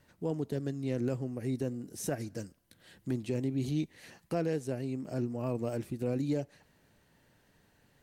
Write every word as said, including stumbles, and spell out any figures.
ومتمنيا لهم عيدا سعيدا. من جانبه قال زعيم المعارضة الفيدرالية: